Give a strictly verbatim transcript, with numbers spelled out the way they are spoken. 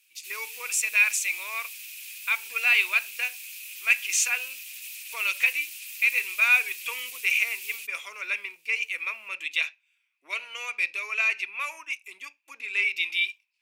Léopold Sédar Senghor, Abdoulaye Wade, Macky Sall, kono kadi eɗen mbaawi tongude heen yimɓe hono Lamine Gueye e Mamadou Dia wonnooɓe dowlaaji mawɗi e njuɓɓudi leydi ndi.